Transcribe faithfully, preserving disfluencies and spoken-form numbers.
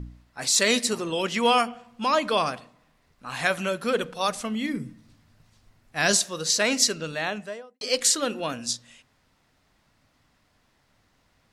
I say to the Lord, you are my God, and I have no good apart from you. As for the saints in the land, they are the excellent ones.